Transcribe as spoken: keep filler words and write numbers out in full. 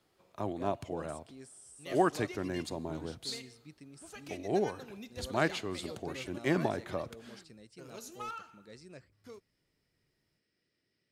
I will not pour out or take their names on my lips. The Lord is my chosen portion and my cup.